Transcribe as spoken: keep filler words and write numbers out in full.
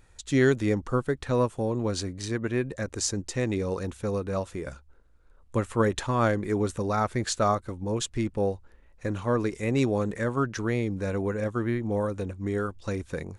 Last year, the imperfect telephone was exhibited at the Centennial in Philadelphia, but for a time it was the laughingstock of most people, and hardly anyone ever dreamed that it would ever be more than a mere plaything.